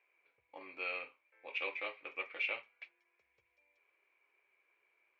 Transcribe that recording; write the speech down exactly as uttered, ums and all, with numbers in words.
on the Watch Ultra for the blood pressure.